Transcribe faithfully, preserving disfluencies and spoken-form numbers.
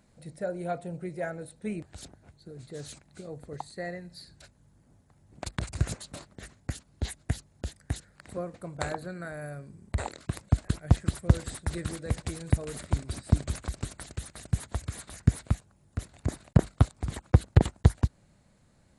to tell you how to increase the audio speed. So just go for settings. For comparison, um, I should first give you the experience how it feels. See.